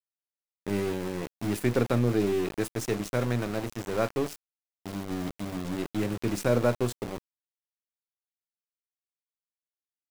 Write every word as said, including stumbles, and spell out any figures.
eh, y estoy tratando de, de especializarme en análisis de datos y, y, y en utilizar datos como